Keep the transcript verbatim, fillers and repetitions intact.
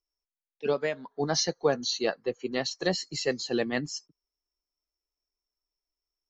Trobem una seqüència de finestres i sense elements.